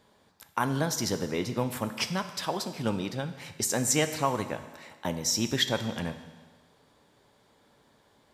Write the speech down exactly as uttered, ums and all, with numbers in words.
Anlass dieser Bewältigung von knapp tausend Kilometern ist ein sehr trauriger, eine Seebestattung einer